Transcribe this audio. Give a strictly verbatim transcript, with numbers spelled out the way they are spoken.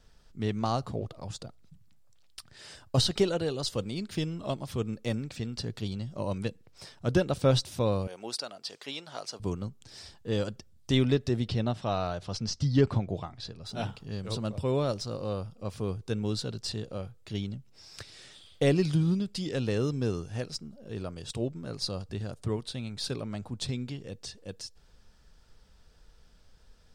med meget kort afstand. Og så gælder det ellers for den ene kvinde om at få den anden kvinde til at grine og omvendt. Og den, der først får modstanderen til at grine, har altså vundet. Øh, og det er jo lidt det, vi kender fra, fra sådan en stigerkonkurrence eller sådan, ja, ikke? Så man prøver altså at, at få den modsatte til at grine. Alle lydene, de er lavet med halsen, eller med struben, altså det her throat singing, selvom man kunne tænke, at, at